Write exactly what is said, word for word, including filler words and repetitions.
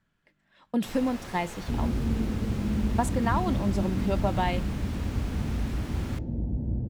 und fünfunddreißig auf. Was genau in unserem Körper bei